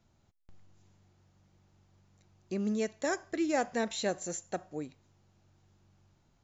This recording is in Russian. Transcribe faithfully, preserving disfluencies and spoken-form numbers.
и мне так приятно общаться с топой